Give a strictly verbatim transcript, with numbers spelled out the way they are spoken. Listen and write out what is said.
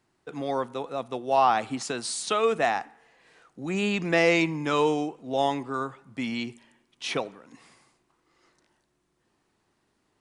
bit more of the, of the why. He says, so that we may no longer be children.